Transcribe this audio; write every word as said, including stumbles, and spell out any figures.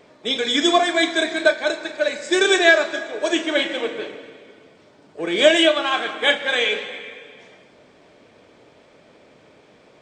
நீங்கள் இதுவரை வைத்திருக்கின்ற கருத்துக்களை சிறிது நேரத்துக்கு ஒதுக்கி வைத்துவிட்டு ஒரு எளியவனாக கேட்கிறேன்.